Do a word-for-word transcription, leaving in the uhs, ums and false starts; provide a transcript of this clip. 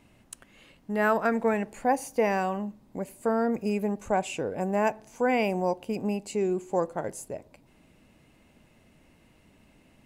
Now I'm going to press down with firm, even pressure, and that frame will keep me to four cards thick.